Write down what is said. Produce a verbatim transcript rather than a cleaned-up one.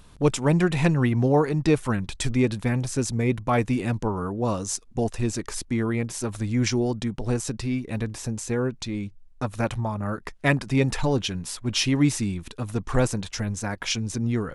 What rendered Henry more indifferent to the advances made by the emperor was both his experience of the usual duplicity and insincerity of that monarch, and the intelligence which he received of the present transactions in Europe.